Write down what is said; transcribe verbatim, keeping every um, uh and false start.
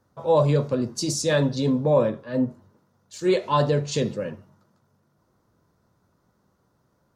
Ohio politician Jim Bowen, and three other children.